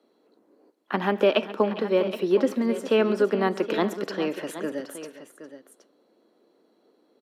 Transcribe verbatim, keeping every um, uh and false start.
Anhand der Eckpunkte werden für jedes Ministerium sogenannte Grenzbeträge festgesetzt.